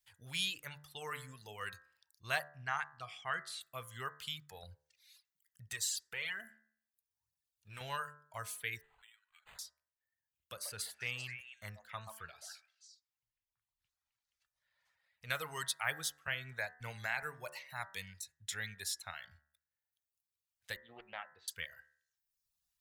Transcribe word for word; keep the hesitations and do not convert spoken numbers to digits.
We implore you, Lord, let not the hearts of your people despair, nor our faith fail us, but sustain and comfort us. In other words, I was praying that no matter what happened during this time, that you would not despair,